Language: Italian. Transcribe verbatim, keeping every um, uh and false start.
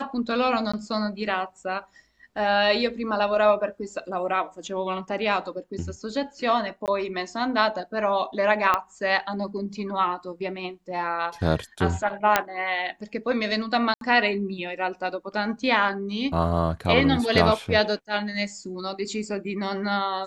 appunto loro non sono di razza. Eh, io prima lavoravo per questa, lavoravo, facevo volontariato per questa associazione, poi me ne sono andata, però le ragazze hanno continuato ovviamente a, a Certo. salvare, perché poi mi è venuto a mancare il mio in realtà dopo tanti anni Ah, e cavolo, mi non volevo più dispiace. adottarne nessuno, ho deciso di non,